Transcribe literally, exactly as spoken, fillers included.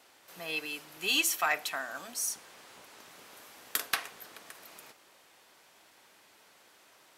maybe these five terms.